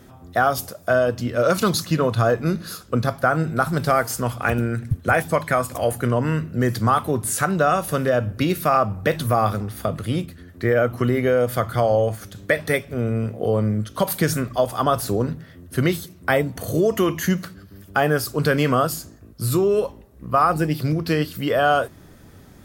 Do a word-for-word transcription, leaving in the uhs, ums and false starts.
erst äh, die Eröffnungskeynote halten und habe dann nachmittags noch einen Live-Podcast aufgenommen mit Marco Zander von der BEFA Bettwarenfabrik. Der Kollege verkauft Bettdecken und Kopfkissen auf Amazon. Für mich ein Prototyp eines Unternehmers. So wahnsinnig mutig, wie er